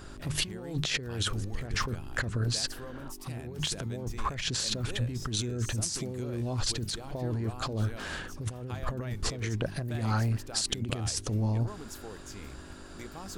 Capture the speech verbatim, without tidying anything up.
A few old chairs with patchwork covers, on which the more precious stuff to be preserved had slowly lost its quality of color without imparting pleasure to any eye, stood against the wall.